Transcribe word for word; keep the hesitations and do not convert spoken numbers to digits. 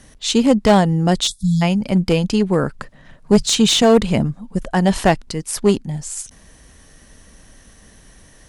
She had done much fine and dainty work, which she showed him with unaffected sweetness.